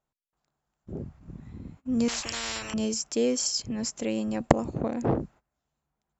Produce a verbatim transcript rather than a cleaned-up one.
не знаю, мне здесь настроение плохое